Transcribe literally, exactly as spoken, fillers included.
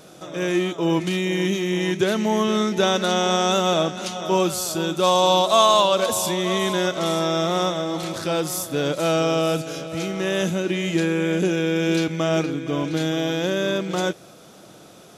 ای امید موندنم قصه دار سینه ام، خسته از بیمهری مردم مد